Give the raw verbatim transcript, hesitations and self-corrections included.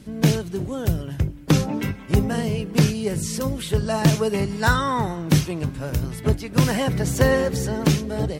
Of the world, he may be a socialite with a long string of pearls, but you're gonna have to serve somebody